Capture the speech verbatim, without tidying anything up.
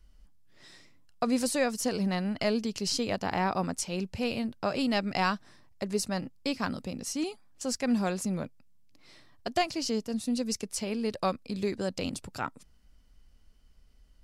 Og vi forsøger at fortælle hinanden alle de klichéer, der er om at tale pænt, og en af dem er, at hvis man ikke har noget pænt at sige, så skal man holde sin mund. Og den kliché, den synes jeg, vi skal tale lidt om i løbet af dagens program.